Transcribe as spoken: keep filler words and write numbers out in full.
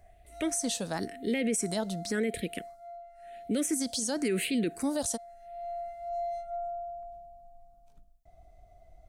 Pensée Cheval, l'abécédaire du bien-être équin. Dans ces épisodes et au fil de conversations,